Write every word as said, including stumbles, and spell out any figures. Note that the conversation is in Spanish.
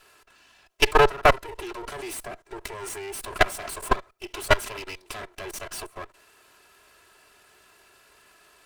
Y por otra parte, el vocalista lo que hace es tocar saxofón. Y tú sabes que a mí me encanta el saxofón.